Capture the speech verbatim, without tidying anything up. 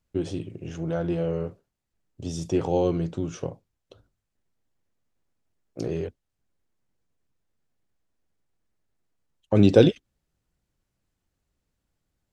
Lui aussi, je voulais aller euh, visiter Rome et tout, tu vois. Et en Italie,